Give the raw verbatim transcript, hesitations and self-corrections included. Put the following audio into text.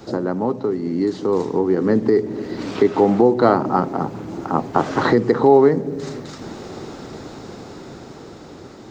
A la moto, y eso obviamente que convoca a, a, a, a gente joven